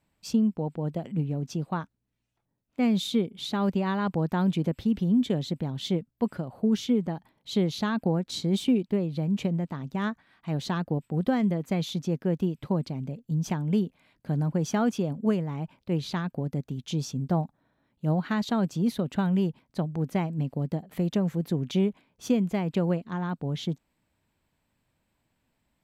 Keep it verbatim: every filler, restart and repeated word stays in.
新勃勃的旅游计划。但是沙烏地阿拉伯当局的批评者是表示，不可忽视的是沙国持续对人权的打压，还有沙国不断的在世界各地拓展的影响力，可能会消减未来对沙国的抵制行动。由哈绍吉所创立，总部在美国的非政府组织，现在就为阿拉伯世